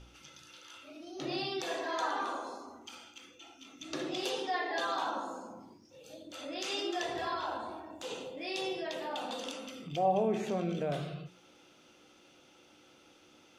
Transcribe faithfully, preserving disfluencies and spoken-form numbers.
Ring the dogs. Ring the dogs. Ring the dogs. Ring the dogs. बहुत सुंदर।